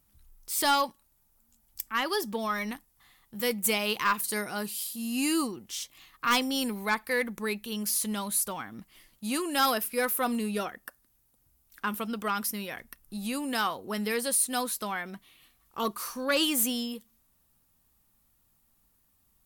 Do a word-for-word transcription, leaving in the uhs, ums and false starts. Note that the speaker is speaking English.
So I was born the day after a huge, I mean record-breaking snowstorm. You know, if you're from New York, I'm from the Bronx, New York, you know when there's a snowstorm, a crazy